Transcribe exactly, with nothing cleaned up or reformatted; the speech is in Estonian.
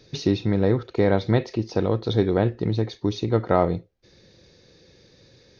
bussis, mille juht keeras Metskitsele otsasõidu vältimiseks bussiga kraavi.